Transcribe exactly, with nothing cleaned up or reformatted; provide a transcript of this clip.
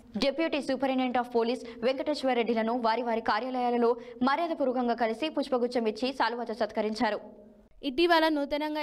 Deputy superintendent of police Venkateswara రెడ్డిలను వారి వారి కార్యాలయాలలో మర్యాదపూర్వకంగా కలిసి పుష్పగుచ్చం ఇచ్చి సాలువాతో సత్కరించారు. ఇటీవల నూతనంగా